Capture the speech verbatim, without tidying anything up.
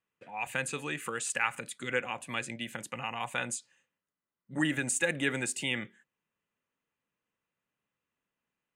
offensively for a staff that's good at optimizing defense but not offense. We've instead given this team